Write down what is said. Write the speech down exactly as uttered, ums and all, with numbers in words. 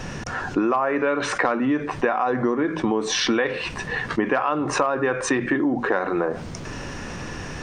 Leider skaliert der Algorithmus schlecht mit der Anzahl der C P U-Kerne.